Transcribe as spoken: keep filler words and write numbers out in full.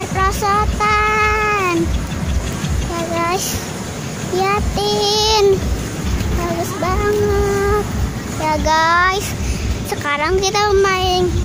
Perosotan ya guys, liatin bagus banget ya guys. Sekarang kita main